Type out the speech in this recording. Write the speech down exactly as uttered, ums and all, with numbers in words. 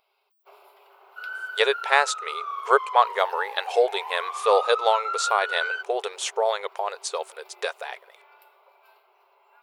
Yet it passed me, gripped Montgomery, and holding him, fell headlong beside him and pulled him sprawling upon itself in its death agony.